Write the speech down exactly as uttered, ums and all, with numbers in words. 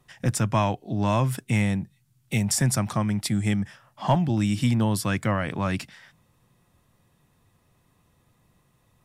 It's about love. And, and since I'm coming to him humbly, he knows like, all right, like